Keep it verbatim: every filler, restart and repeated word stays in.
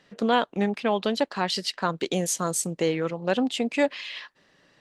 Buna mümkün olduğunca karşı çıkan bir insansın diye yorumlarım. Çünkü